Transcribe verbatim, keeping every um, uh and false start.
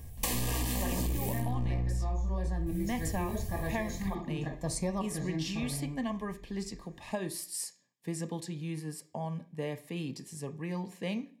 Meta, parent company, is reducing the number of political posts visible to users on their feed. This is a real thing.